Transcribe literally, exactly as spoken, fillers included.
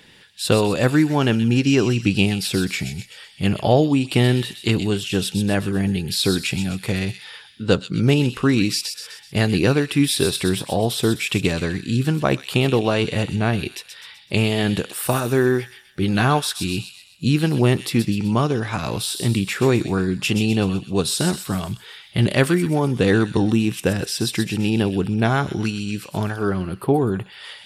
So everyone immediately began searching, and all weekend it was just never-ending searching, okay? The main priest and the other two sisters all searched together, even by candlelight at night, and Father Banowski even went to the mother house in Detroit where Janina was sent from, and everyone there believed that Sister Janina would not leave on her own accord,